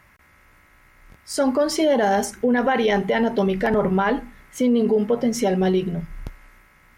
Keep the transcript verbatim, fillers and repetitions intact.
Son consideradas una variante anatómica normal sin ningún potencial maligno.